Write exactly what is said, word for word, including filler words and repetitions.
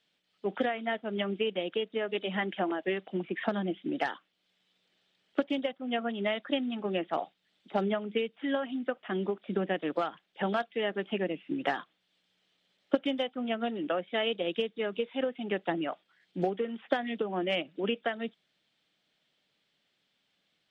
우크라이나 점령지 네 개 지역에 대한 병합을 공식 선언했습니다. 푸틴 대통령은 이날 크렘린궁에서 점령지 칠러 행적 당국 지도자들과 병합 조약을 체결했습니다. 푸틴 대통령은 러시아의 네 개 지역이 새로 생겼다며 모든 수단을 동원해 우리 땅을